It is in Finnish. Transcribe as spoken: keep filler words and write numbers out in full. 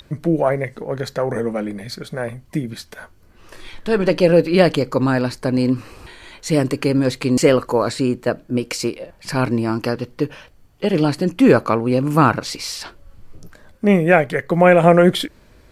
puuaine oikeastaan urheiluvälineissä, jos näin tiivistää. Toi, mitä kerroit jääkiekkomailasta, niin sehän tekee myöskin selkoa siitä, miksi sarnia on käytetty erilaisten työkalujen varsissa. Niin, jääkiekkomailahan on yksi